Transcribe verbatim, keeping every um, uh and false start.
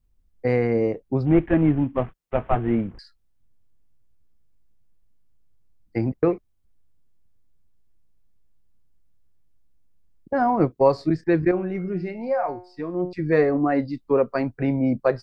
é, os mecanismos para fazer isso. Entendeu? Não, eu posso escrever um livro genial. Se eu não tiver uma editora para imprimir, para